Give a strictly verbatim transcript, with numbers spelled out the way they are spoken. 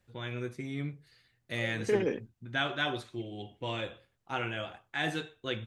playing on the team, and so Really? that that was cool. But I don't know, as a like